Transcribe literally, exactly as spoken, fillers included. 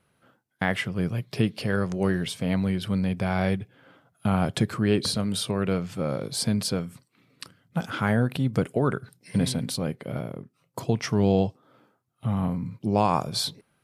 actually like take care of warriors' families when they died, uh, to create some sort of uh, sense of not hierarchy, but order in a sense, like uh, cultural um, laws